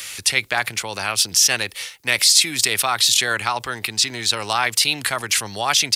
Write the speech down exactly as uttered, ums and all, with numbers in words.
to take back control of the House and Senate next Tuesday. Fox's Jared Halpern continues our live team coverage from Washington.